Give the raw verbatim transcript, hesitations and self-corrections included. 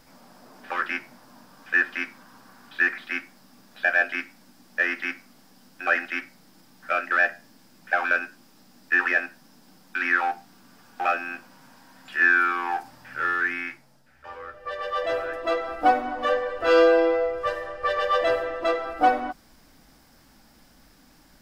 forty, fifty, sixty, seventy, eighty, ninety, hundred, thousand, billion, zero, one, two, three, four, five.